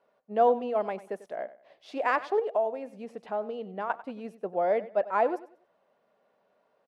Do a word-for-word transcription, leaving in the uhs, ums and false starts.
know me or my sister. She actually always used to tell me not to use the word, but I was